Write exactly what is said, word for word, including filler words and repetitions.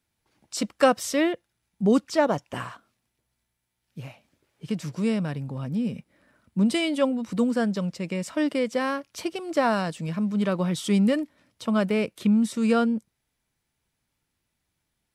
집값을 못 잡았다. 예, 이게 누구의 말인고 하니 문재인 정부 부동산 정책의 설계자, 책임자 중에 한 분이라고 할 수 있는 청와대 김수현